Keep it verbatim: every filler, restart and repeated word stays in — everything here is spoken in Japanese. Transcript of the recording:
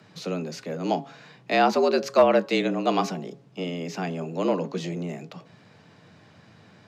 するんですけれども、えー、あそこで使われているのがまさに、えー、さんよんごのろくじゅうにねんと。